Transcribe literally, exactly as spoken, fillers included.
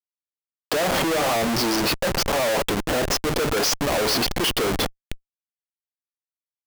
Dafür haben sie sich extra auf den Platz mit der besten Aussicht gestellt.